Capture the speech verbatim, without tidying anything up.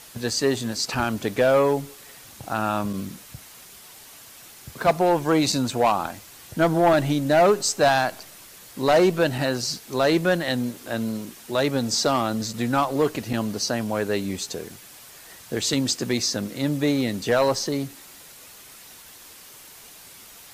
the decision it's time to go. Um, a couple of reasons why. Number one, he notes that Laban has Laban and, and Laban's sons do not look at him the same way they used to. There seems to be some envy and jealousy.